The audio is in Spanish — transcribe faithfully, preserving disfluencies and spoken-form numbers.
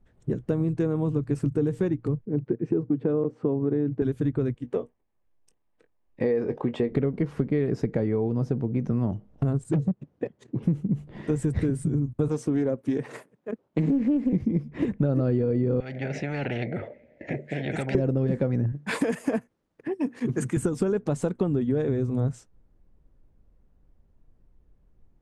Ya también tenemos lo que es el teleférico. El te- ¿Sí has escuchado sobre el teleférico de Quito? Eh, escuché, creo que fue que se cayó uno hace poquito, ¿no? Ah, sí. Entonces te s- vas a subir a pie. No, no, yo, yo, yo sí me arriesgo. Yo Es que, caminar no voy a caminar. es que eso suele pasar cuando llueve, es más.